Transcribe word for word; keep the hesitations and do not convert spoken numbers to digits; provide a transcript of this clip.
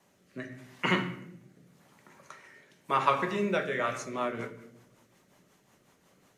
ね。まあ白人だけが集まる